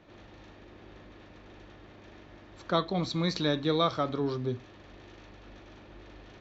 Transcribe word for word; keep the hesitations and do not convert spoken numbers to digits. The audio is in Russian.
в каком смысле о делах о дружбе